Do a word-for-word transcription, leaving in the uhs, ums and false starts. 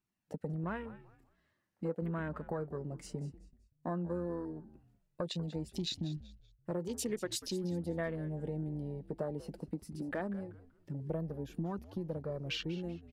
Ты понимаешь? Я понимаю, какой был Максим. Он был очень эгоистичным. Родители почти не уделяли ему времени и пытались откупиться деньгами. Там брендовые шмотки, дорогая машина.